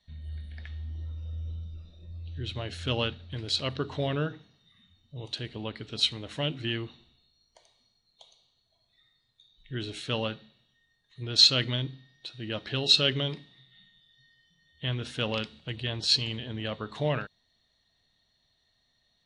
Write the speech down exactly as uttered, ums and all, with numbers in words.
Here's my fillet in this upper corner. And we'll take a look at this from the front view. Here's a fillet from this segment to the uphill segment, and the fillet again seen in the upper corner.